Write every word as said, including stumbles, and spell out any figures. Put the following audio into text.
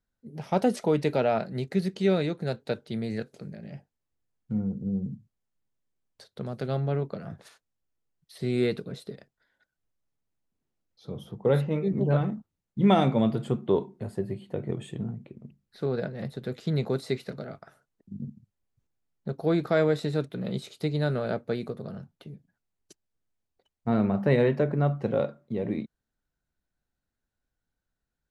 はたち超えてから肉付きは良くなったってイメージだったんだよね。うんうん。ちょっとまた頑張ろうかな。水泳とかして。そう、そこら水泳行こうか。辺じゃない？今なんかまたちょっと痩せてきたかもしれないけど。そうだよね。ちょっと筋肉落ちてきたから。うん、でこういう会話してちょっとね、意識的なのはやっぱいいことかなっていう。まあ、またやりたくなったらやる